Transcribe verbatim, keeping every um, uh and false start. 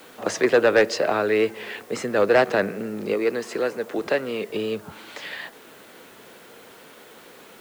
Sve izgleda već, ali mislim da od rata je u jednoj silaznoj putanji i